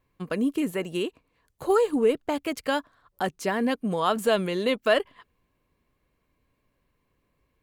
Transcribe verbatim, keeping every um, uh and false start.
company کے ذریعے کھوئے ہوئے پیکیج کا اچانک معاوضہ ملنے پر